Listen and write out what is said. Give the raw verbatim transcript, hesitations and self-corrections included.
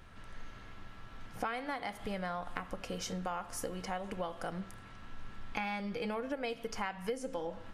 Find that F B M L application box that we titled Welcome, and in order to make the tab visible,